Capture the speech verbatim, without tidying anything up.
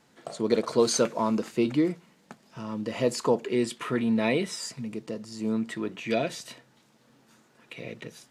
So we'll get a close-up on the figure. Um, the head sculpt is pretty nice. I'm going to get that zoom to adjust. Okay, that's